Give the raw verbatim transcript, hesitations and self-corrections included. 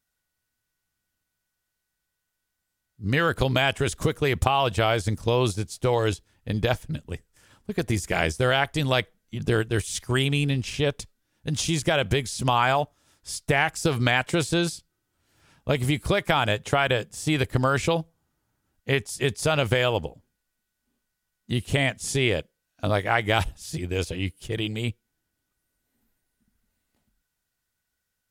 Miracle Mattress quickly apologized and closed its doors indefinitely. Look at these guys. They're acting like they're they're screaming and shit. And she's got a big smile. Stacks of mattresses. Like if you click on it, try to see the commercial. It's it's unavailable. You can't see it. I'm like, I got to see this. Are you kidding me?